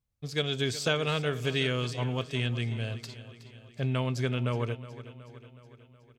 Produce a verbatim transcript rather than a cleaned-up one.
was going to do seven hundred videos on what the ending meant, and no one's going to know what it